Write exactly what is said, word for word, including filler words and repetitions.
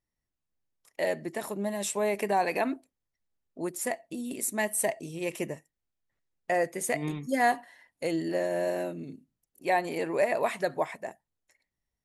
آه، بتاخد منها شوية كده على جنب، وتسقي، اسمها تسقي هي كده. آه، تسقي امم. فيها ال آم، يعني الرقاق واحدة بواحدة.